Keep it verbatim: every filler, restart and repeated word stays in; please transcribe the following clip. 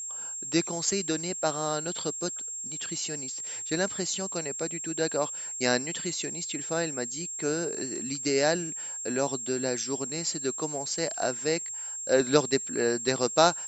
des conseils donnés par un autre pote nutritionniste. J'ai l'impression qu'on n'est pas du tout d'accord. Il y a un nutritionniste, une fois, il m'a dit que euh, l'idéal lors de la journée, c'est de commencer avec, euh, lors des, pl- euh, des repas,